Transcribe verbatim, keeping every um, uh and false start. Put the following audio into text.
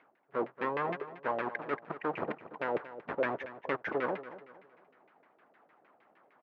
The worldwide reputation of Project Control.